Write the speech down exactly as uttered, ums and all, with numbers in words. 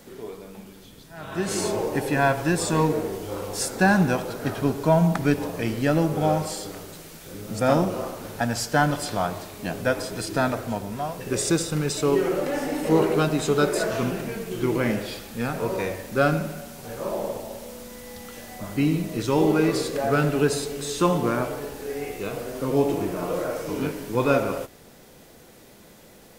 This, if you have this, so standard, it will come with a yellow brass bell and a standard slide. Yeah. That's the standard model. Now the system is so four twenty, so that's the, the range. Yeah. Okay. Then B is always when there is somewhere yeah. a rotary valve. Okay. Whatever.